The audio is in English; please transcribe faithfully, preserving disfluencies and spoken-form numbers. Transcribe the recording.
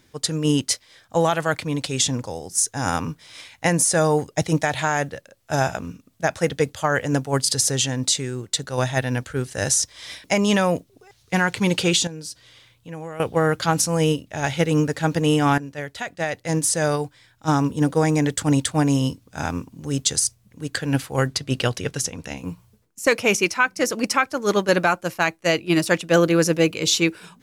to meet a lot of our communication goals. Um, and so I think that had um, that played a big part in the board's decision to to go ahead and approve this. And, you know, in our communications, you know, we're, we're constantly uh, hitting the company on their tech debt. And so, um, you know, going into twenty twenty, um, we just we couldn't afford to be guilty of the same thing. So, Casey, talk to us. We talked a little bit about the fact that, you know, searchability was a big issue.